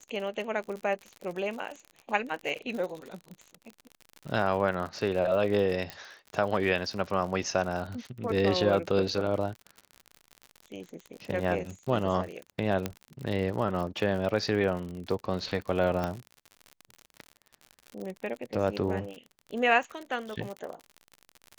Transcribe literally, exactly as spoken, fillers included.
que no tengo la culpa de tus problemas, cálmate y luego hablamos. Ah, bueno, sí, la verdad que está muy bien, es una forma muy sana Por de llevar favor, todo por eso, la favor. verdad. Sí, sí, sí, creo que Genial. es Bueno, necesario. genial. Eh, bueno, che, me recibieron tus consejos, la verdad. Bueno, espero que te Toda tu... sirvan y, y me vas contando Sí. cómo te va.